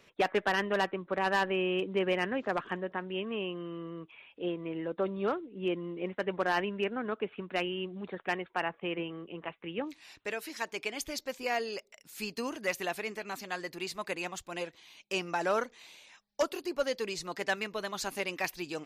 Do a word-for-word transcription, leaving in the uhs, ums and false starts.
ya preparando la temporada de, de verano y trabajando también en, en el otoño y en, en esta temporada de invierno, ¿no? Que siempre hay muchos planes para hacer en, en Castrillón. Pero fíjate que en este especial Fitur, desde la Feria Internacional de Turismo, queríamos poner en valor otro tipo de turismo que también podemos hacer en Castrillón,